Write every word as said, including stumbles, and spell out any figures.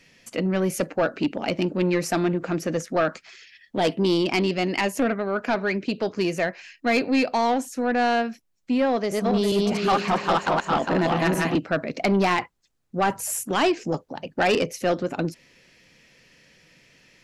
and really support people. I think when you're someone who comes to this work like me, and even as sort of a recovering people pleaser, right? We all sort of feel this need to help, help, help, help, help, and that it has to be perfect. And yet, what's life look like, right? It's filled with uncertainty.